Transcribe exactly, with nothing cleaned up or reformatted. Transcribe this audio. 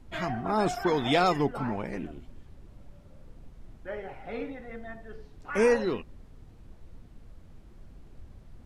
Jamás fue odiado como él. Ellos